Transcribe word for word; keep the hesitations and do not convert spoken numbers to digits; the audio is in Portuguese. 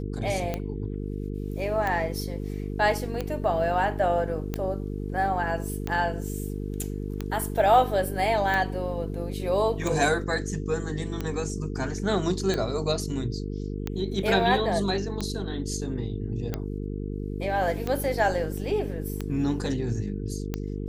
É, um pouco. Eu acho. Eu acho muito bom. Eu adoro todo, não, as, as, as provas, né, lá do, do jogo. E o Harry participando ali no negócio do cara. Não, muito legal. Eu gosto muito. E, e pra eu mim adoro. É um dos mais emocionantes também, no geral. Eu adoro. E você já leu os livros? Nunca li os livros.